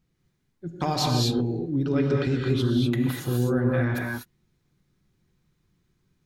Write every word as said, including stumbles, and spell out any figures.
If possible, we'd like the papers a week before and after.